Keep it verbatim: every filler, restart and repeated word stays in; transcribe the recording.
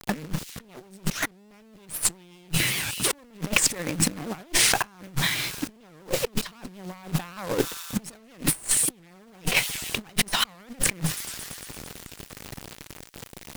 it was, you know, it was a tremendously formative experience in my life. Um, you know, it taught me a lot about resilience. You know, like life is hard. It's gonna